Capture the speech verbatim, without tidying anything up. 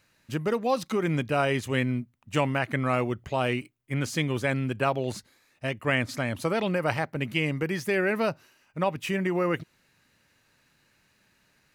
But it was good in the days when John McEnroe would play in the singles and the doubles at Grand Slam. So that'll never happen again. But is there ever an opportunity where we can